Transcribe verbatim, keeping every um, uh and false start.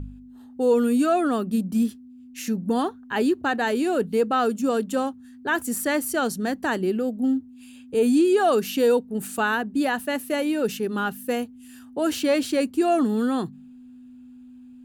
Oòrùn yóò ràn gidi, ṣùgbọ́n àyípadà yóò dé bá ojú ọjọ́ láti Celsius mẹ́tàlélógún. Èyí yóò ṣe okùnfà bí afẹ́fẹ́ yóò ṣe máa fẹ́. Ó ṣeé ṣe kí oòrùn ràn